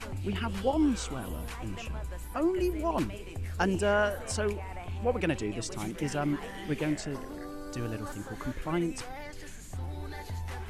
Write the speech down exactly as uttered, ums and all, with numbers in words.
we have one swear word in the show. Only one. And uh, so what we're going to do this time is um, we're going to do a little thing called compliant.